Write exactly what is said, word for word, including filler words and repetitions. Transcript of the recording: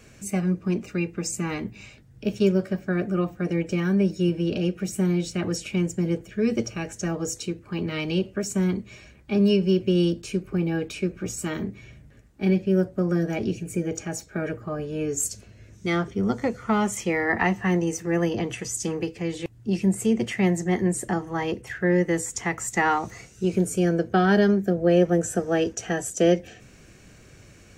seven point three percent. If you look a little further down, the U V A percentage that was transmitted through the textile was two point nine eight percent and U V B two point zero two percent. And if you look below that, you can see the test protocol used. Now, if you look across here, I find these really interesting because you, you can see the transmittance of light through this textile. You can see on the bottom the wavelengths of light tested.